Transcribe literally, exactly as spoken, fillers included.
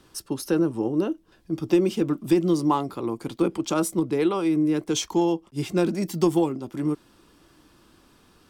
spustene volne. In potem jih je vedno zmanjkalo, ker to je počasno delo in je težko jih narediti dovolj, naprimer.